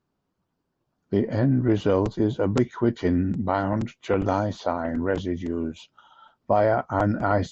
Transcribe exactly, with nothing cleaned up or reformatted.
The end result is ubiquitin bound to lysine residues via an isomer.